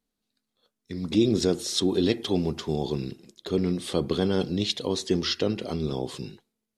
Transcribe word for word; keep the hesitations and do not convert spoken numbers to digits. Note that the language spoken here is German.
Im Gegensatz zu Elektromotoren können Verbrenner nicht aus dem Stand anlaufen.